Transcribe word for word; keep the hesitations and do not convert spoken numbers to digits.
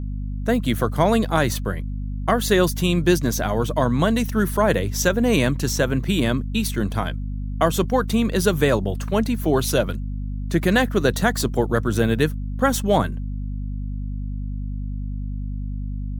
Thank you for calling iSpring. Our sales team business hours are Monday through Friday, seven a.m. to seven p.m. Eastern Time. Our support team is available twenty-four seven. To connect with a tech support representative, press one.